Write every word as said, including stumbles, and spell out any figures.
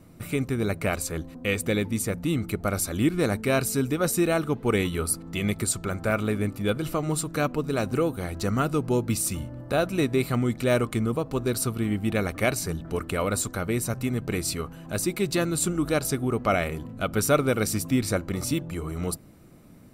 gente de la cárcel. Este le dice a Tim que para salir de la cárcel debe hacer algo por ellos. Tiene que suplantar la identidad del famoso capo de la droga llamado Bobby C. Tad le deja muy claro que no va a poder sobrevivir a la cárcel porque ahora su cabeza tiene precio, así que ya no es un lugar seguro para él. A pesar de resistirse al principio y mostrar